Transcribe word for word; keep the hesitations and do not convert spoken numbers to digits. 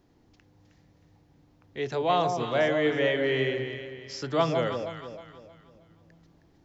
It was very, very stronger.